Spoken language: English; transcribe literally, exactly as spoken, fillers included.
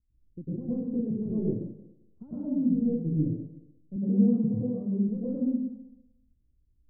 The question is clear. How did we get here? And more importantly, what are we